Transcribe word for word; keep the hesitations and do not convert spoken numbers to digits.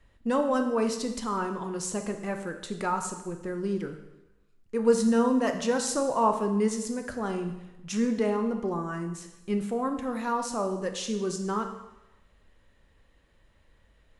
No one wasted time on a second effort to gossip with their leader. It was known that just so often Missus McLean drew down the blinds, informed her household that she was not